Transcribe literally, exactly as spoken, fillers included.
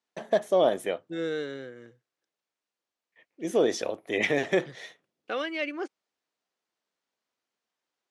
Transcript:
そうなんですよ。うんうんうん。嘘でしょっていう。たまにあります